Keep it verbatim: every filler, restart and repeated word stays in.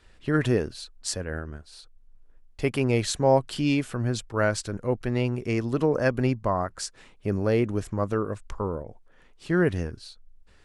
"Here it is," said Aramis, taking a small key from his breast and opening a little ebony box inlaid with mother of pearl. "Here it is."